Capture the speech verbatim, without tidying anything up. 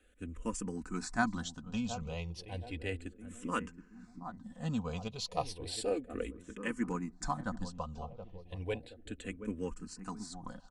Impossible to establish that these remains antedated the flood. Anyway, the disgust was so great that everybody tied up his bundle and went to take the waters elsewhere.